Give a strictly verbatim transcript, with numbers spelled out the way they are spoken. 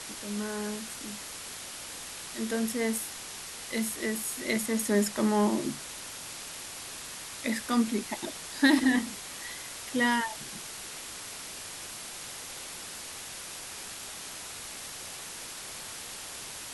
Más. Entonces, es, es, es eso, es como, es complicado. Claro,